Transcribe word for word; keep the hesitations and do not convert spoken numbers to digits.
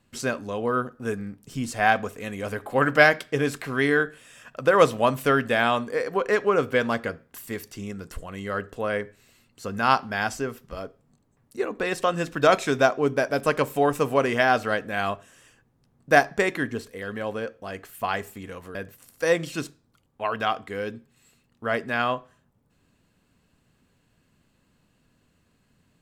percent lower than he's had with any other quarterback in his career. There was one third down. It, w- it would have been like a fifteen to twenty yard play. So not massive, but, you know, based on his production, that would that that's like a fourth of what he has right now. That Baker just airmailed it like five feet over. And things just are not good right now.